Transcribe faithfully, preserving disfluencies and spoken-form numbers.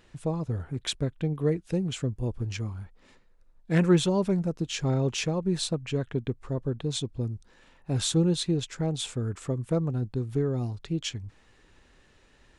father, expecting great things from Popenjoy, and resolving that the child shall be subjected to proper discipline as soon as he is transferred from feminine to virile teaching.